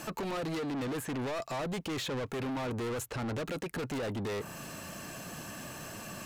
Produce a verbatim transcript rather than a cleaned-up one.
ಕನ್ಯಾಕುಮಾರಿಯಲ್ಲಿ ನೆಲೆಸಿರುವ ಆದಿಕೇಶವ ಪೆರುಮಾಳ್ ದೇವಸ್ಥಾನದ ಪ್ರತಿಕೃತಿಯಾಗಿದೆ.